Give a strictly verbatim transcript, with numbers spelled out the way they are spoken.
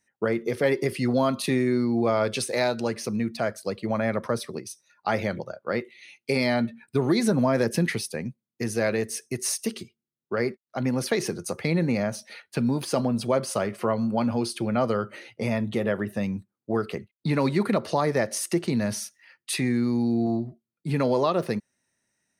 right? If if you want to uh, just add like some new text, like you want to add a press release, I handle that, right? And the reason why that's interesting is that it's it's sticky, right? I mean, let's face it, it's a pain in the ass to move someone's website from one host to another and get everything working. You know, you can apply that stickiness to, you know, a lot of things.